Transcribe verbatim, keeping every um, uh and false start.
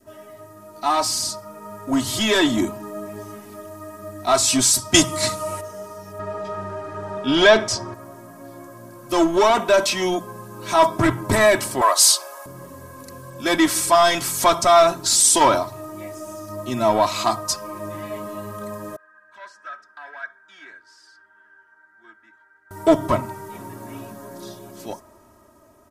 as we hear you, as you speak, let the word that you have prepared for us, let it find fertile soil in our heart. Cause that our ears will be open